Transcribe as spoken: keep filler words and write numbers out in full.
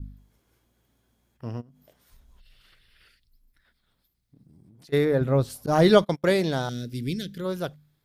Ujú. Sí, el Ross. Ahí lo compré en la Divina, creo es la